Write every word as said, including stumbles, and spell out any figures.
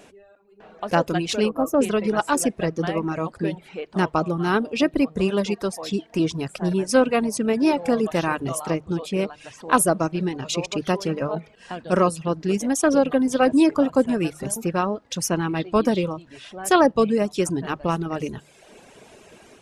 Táto myšlienka sa zrodila asi pred dvoma rokmi. Napadlo nám, že pri príležitosti Týždňa knihy zorganizujeme nejaké literárne stretnutie a zabavíme našich čitateľov. Rozhodli sme sa zorganizovať niekoľkodňový festival, čo sa nám aj podarilo. Celé podujatie sme naplánovali na